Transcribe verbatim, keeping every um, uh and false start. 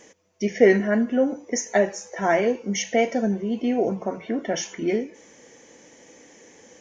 Die Filmhandlung ist als Teil im späteren Video- und Computerspiel